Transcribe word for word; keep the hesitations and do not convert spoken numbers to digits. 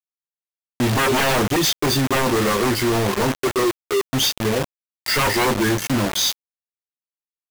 Il devient vice-président de la région Languedoc-Roussillon, chargé des finances.